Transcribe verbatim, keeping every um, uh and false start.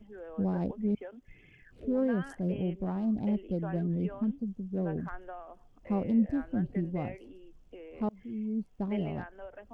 Why, curiously, O'Brien acted when we hunted the road. How indifferent he was. How he used dialogue.